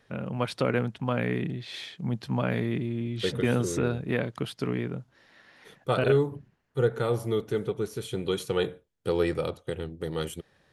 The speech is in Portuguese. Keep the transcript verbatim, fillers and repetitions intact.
uma história muito mais, muito mais Bem densa construída. e yeah, construída. Pá, Uh, eu, por acaso, no tempo da PlayStation dois também, pela idade, que era bem mais novo,